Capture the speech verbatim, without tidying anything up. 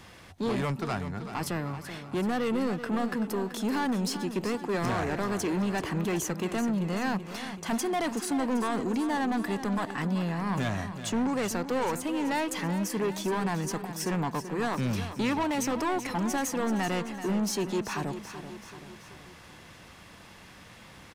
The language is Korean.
뭐 예. 이런 뜻 아닌가요? 맞아요. 옛날에는 그만큼 또 귀한 음식이기도 했고요. 여러 가지 의미가 담겨 있었기 때문인데요. 잔칫날에 국수 먹은 건 우리나라만 그랬던 건 아니에요. 네. 중국에서도 생일날 장수를 기원하면서 국수를 먹었고요. 음. 일본에서도 경사스러운 날에 음식이 바로